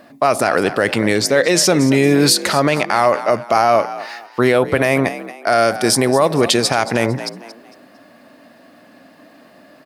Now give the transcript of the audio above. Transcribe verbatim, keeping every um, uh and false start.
well, it's not really breaking news. There is some news coming out about reopening of Disney World, which is happening